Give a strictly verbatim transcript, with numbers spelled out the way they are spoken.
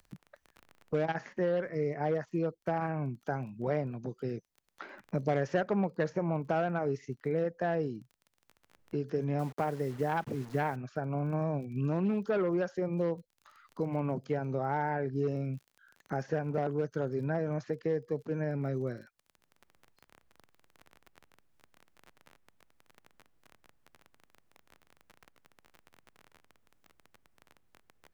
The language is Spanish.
pueda ser, eh, haya sido tan, tan bueno, porque me parecía como que él se montaba en la bicicleta y, y tenía un par de jabs y ya, ¿no? O sea, no, no, no nunca lo vi haciendo como noqueando a alguien, haciendo algo extraordinario. No sé qué te opinas de Mayweather.